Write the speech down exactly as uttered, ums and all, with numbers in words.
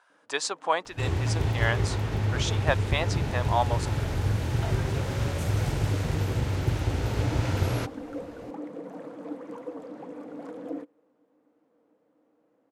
disappointed in his appearance, for she had fancied him almost